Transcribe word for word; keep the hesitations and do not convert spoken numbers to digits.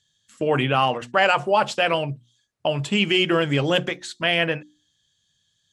forty dollars. Brad, I've watched that on, on T V during the Olympics, man, and